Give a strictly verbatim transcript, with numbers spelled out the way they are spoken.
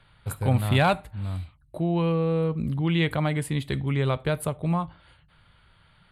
confiat, na. cu uh, gulie, că am mai găsit niște gulie la piață acum.